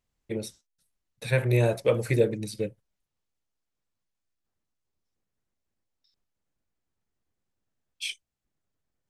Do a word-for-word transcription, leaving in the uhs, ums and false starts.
إيه مثلا انت شايف ان هي هتبقى مفيده بالنسبه لي؟